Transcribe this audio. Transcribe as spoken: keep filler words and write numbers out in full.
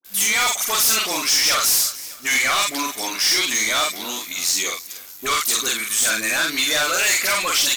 Dünya Kupası'nı konuşacağız. Dünya bunu konuşuyor, dünya bunu izliyor. Dört yılda bir düzenlenen milyarlara ekran başına